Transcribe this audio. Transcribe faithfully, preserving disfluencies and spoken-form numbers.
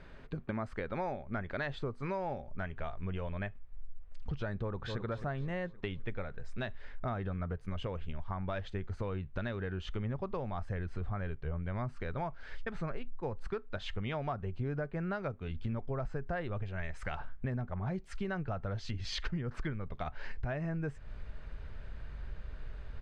やってますけれども、何かね一つの何か無料のねこちらに登録してくださいねって言ってからですね、あいろんな別の商品を販売していく、そういったね売れる仕組みのことをまあセールスファネルと呼んでますけれども、やっぱそのいっこを作った仕組みをまあできるだけ長く生き残らせたいわけじゃないですかね。なんか毎月なんか新しい仕組みを作るのとか大変です。